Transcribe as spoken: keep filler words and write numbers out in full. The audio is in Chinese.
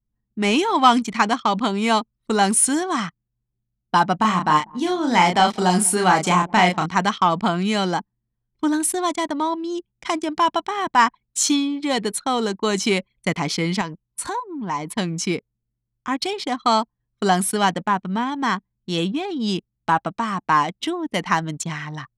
没有忘记他的好朋友弗朗斯瓦。巴巴爸爸又来到弗朗斯瓦家拜访他的好朋友了。弗朗斯瓦家的猫咪看见巴巴爸爸，亲热地凑了过去，在他身上蹭来蹭去。而这时候，弗朗斯瓦的爸爸妈妈也愿意巴巴爸爸住在他们家了。